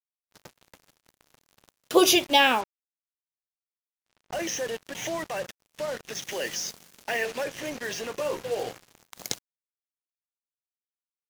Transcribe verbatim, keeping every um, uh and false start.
Push it now. I said it before, but start this place. I have my fingers in a boat hole.